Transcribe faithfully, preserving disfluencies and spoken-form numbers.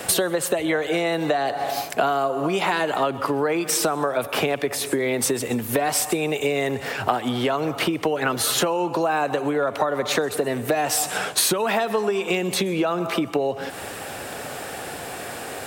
service that you're in that uh, we had a great summer of camp experiences investing in uh, young people, and I'm so glad that we are a part of a church that invests so heavily into young people.